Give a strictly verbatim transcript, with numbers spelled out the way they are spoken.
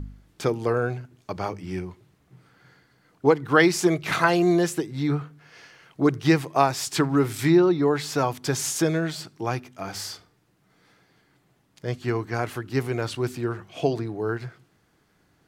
to learn about you. What grace and kindness that you would give us to reveal yourself to sinners like us. Thank you, O God, for giving us with your holy word.